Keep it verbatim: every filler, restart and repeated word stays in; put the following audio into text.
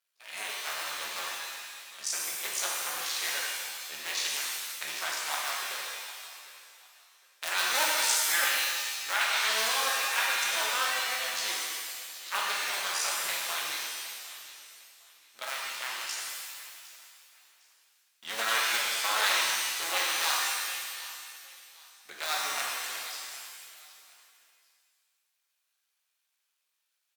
As soon as he gets up from his chair in mission and he tries to walk out the door. And I love the Spirit, right? I love the attitude, I love the energy. I can feel myself can't find me. But I can find myself. You and I can find the way to God. But God will